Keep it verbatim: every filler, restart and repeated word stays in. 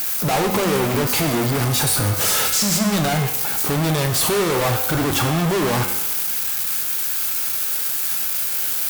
나올 거예요. 이렇게 얘기하셨어요. 시즌이 날 본인의 소외와 그리고 정보와